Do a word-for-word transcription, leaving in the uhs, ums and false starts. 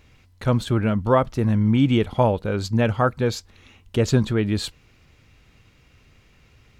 comes to an abrupt and immediate halt as Ned Harkness gets into a dis-